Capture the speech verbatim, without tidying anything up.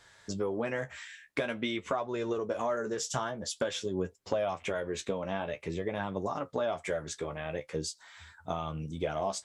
winner. Going to be probably a little bit harder this time, especially with playoff drivers going at it, because you're going to have a lot of playoff drivers going at it because um, you got Austin